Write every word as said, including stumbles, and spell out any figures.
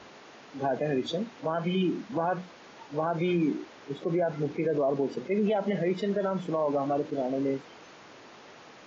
घाट है हरिश्चंद्र, वहाँ भी वहाँ वहाँ भी उसको भी आप मुक्ति का द्वार बोल सकते हैं, क्योंकि आपने हरिश्चंद्र का नाम सुना होगा हमारे पुराणों में।